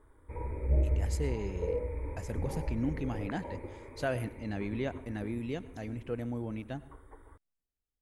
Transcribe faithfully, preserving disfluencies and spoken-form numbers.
y te hace hacer cosas que nunca imaginaste. Sabes, en, en la Biblia, en la Biblia hay una historia muy bonita